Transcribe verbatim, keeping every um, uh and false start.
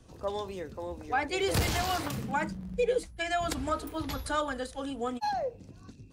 Come over here. Come over here. Why did you say there was? Why did you say there was multiple motel when there's only one?